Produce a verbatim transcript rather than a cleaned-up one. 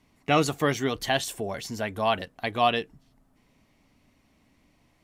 That was the first real test for it since I got it. I got it